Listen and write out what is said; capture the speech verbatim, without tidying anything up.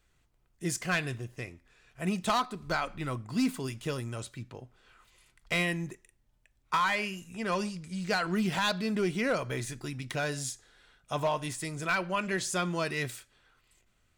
is kind of the thing. And he talked about, you know, gleefully killing those people. And I, you know, he, he got rehabbed into a hero basically because of all these things. And I wonder somewhat if